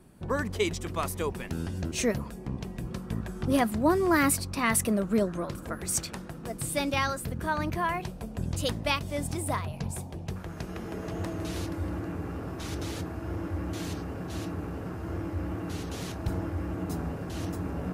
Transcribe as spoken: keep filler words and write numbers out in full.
birdcage to bust open. True. We have one last task in the real world first. Let's send Alice the calling card and take back those desires.